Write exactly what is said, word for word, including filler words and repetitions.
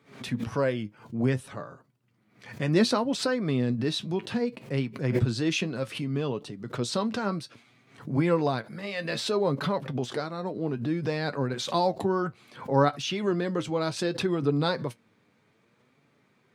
to pray with her. And this, I will say, men, this will take a, a position of humility, because sometimes we are like, man, that's so uncomfortable, Scott. I don't want to do that, or it's awkward, or I, she remembers what I said to her the night before.